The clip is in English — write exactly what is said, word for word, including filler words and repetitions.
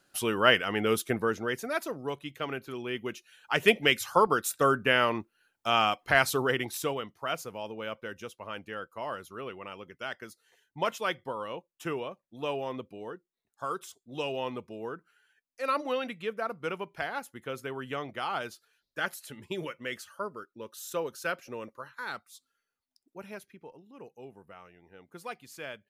absolutely right. I mean, those conversion rates, and that's a rookie coming into the league, which I think makes Herbert's third down uh, passer rating so impressive all the way up there just behind Derek Carr is really when I look at that. Because much like Burrow, Tua, low on the board, Hurts, low on the board. And I'm willing to give that a bit of a pass because they were young guys. That's, to me, what makes Herbert look so exceptional and perhaps what has people a little overvaluing him. Because like you said,